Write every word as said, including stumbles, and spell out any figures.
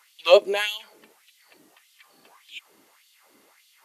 up now.